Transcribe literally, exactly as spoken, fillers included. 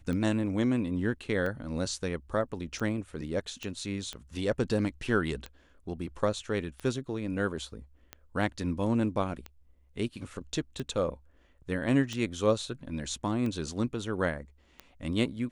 The men and women in your care, unless they have properly trained for the exigencies of the epidemic period, will be prostrated physically and nervously, racked in bone and body, aching from tip to toe, their energy exhausted and their spines as limp as a rag. And yet you